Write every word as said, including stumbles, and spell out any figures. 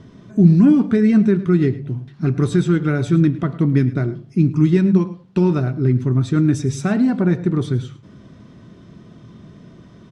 un nuevo expediente del proyecto al proceso de declaración de impacto ambiental, incluyendo toda la información necesaria para este proceso.